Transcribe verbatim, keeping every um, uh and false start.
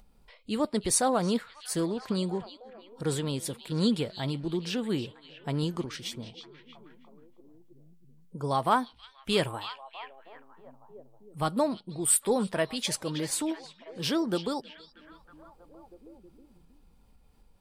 И вот написал о них целую книгу. Разумеется, в книге они будут живые, а не игрушечные. Глава первая. В одном густом тропическом лесу жил да был